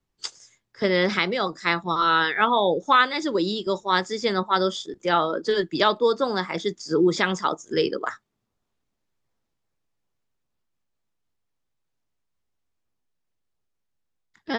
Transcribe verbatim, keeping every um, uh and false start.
可能还没有开花，然后花那是唯一一个花，之前的花都死掉了，就是比较多种的还是植物香草之类的吧。呃，